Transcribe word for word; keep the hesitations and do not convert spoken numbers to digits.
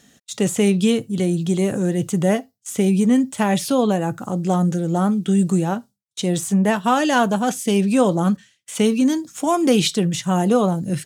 İşte sevgi ile ilgili öğretide sevginin tersi olarak adlandırılan duyguya, içerisinde hala daha sevgi olan, sevginin form değiştirmiş hali olan öfke